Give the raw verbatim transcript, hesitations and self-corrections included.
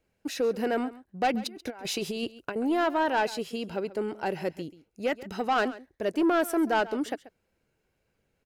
शोधनं बड्जेट् राशिः अन्या वा राशिः भवितुम् अर्हति यत् भवान् प्रतिमासं दातुं शक्नोति।